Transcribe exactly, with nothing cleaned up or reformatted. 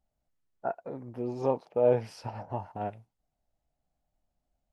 بالظبط، أيوة الصراحة.